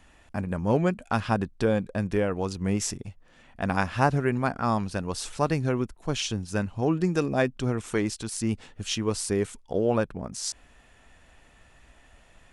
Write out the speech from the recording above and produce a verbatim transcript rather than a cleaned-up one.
And in a moment I had it turned, and there was Maisie. And I had her in my arms and was flooding her with questions, then holding the light to her face to see if she was safe all at once.